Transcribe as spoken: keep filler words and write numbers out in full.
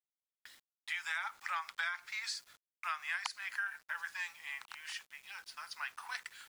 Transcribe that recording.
Do that, put on the back piece, put on the ice maker, everything, and you should be good. So that's my quick